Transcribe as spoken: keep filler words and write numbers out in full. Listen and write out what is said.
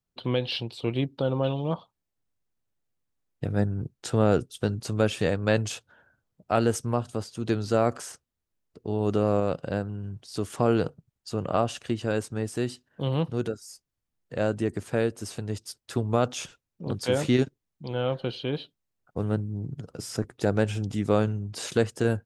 du Menschen so lieb, deiner Meinung nach? Ja, wenn zum, wenn zum Beispiel ein Mensch alles macht, was du dem sagst, oder ähm, so voll so ein Arschkriecher ist mäßig, Mhm. nur dass er dir gefällt, das finde ich too much und zu Okay. viel. Ja, verstehe ich. Und wenn es gibt ja Menschen, die wollen das Schlechte